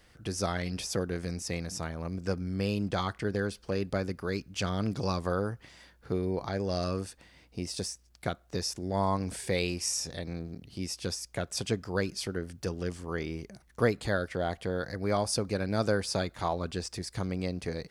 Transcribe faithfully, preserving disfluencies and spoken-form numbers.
designed sort of insane asylum. The main doctor there is played by the great John Glover, who I love. He's just got this long face, and he's just got such a great sort of delivery, great character actor. And we also get another psychologist who's coming into